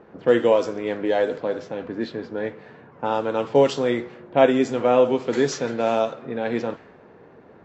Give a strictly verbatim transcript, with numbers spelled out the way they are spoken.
three guys in the N B A that play the same position as me. Um, and unfortunately, Paddy isn't available for this, and uh, you know he's un-